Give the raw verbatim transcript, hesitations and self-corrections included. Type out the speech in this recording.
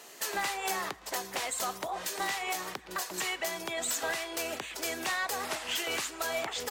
Такая свободная, от тебя не звони, не надо, жизнь моя, что